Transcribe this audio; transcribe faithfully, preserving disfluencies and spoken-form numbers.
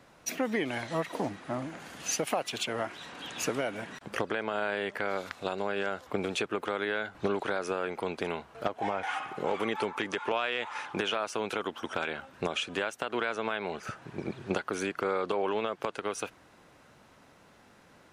Spre bine, oricum, să face ceva, se vede. Problema e că la noi, când încep lucrările, nu lucrează în continuu. Acum a venit un pic de ploaie, deja s-a întrerupt lucrarea. No, și de asta durează mai mult. Dacă zic două luni, poate că o să